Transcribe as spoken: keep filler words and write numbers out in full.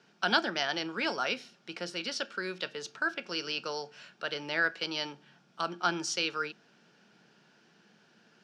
another man in real life because they disapproved of his perfectly legal, but in their opinion, um, unsavory